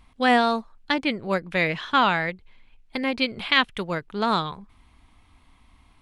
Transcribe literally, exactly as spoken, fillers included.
Well, I didn't work very hard, and I didn't have to work long.